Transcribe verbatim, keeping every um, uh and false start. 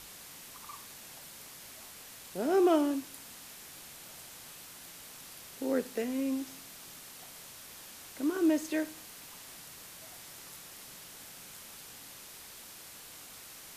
Come on. Poor things. Come on, mister.